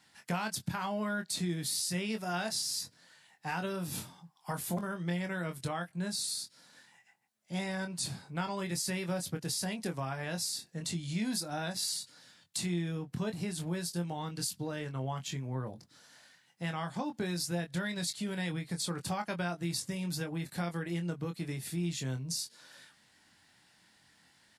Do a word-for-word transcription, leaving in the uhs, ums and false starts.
God's power to save us out of our former manner of darkness, and not only to save us, but to sanctify us and to use us to put his wisdom on display in the watching world. And our hope is that during this Q and A, we can sort of talk about these themes that we've covered in the book of Ephesians.